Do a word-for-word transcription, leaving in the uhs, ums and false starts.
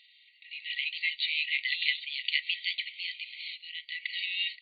Elég szerénység, elkezdték mindegy, hogy milyen típusú rendelkező.